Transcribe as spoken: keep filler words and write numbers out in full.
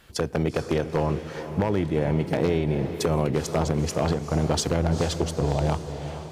Se, että mikä tieto on validia ja mikä ei, niin se on oikeastaan se, mistä asiakkaiden kanssa käydään keskustelua. Ja